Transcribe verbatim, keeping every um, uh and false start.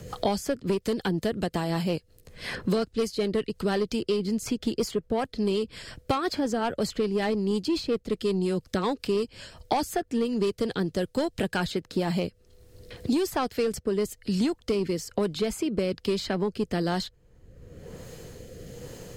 औसत वेतन अंतर बताया है। वर्कप्लेस जेंडर इक्वालिटी एजेंसी की इस रिपोर्ट ने पांच हजार ऑस्ट्रेलियाई निजी क्षेत्र के नियोक्ताओं के औसत लिंग वेतन अंतर को प्रकाशित किया है। New south Wales police Luke Davis और जेसी बेड के शवों की तलाश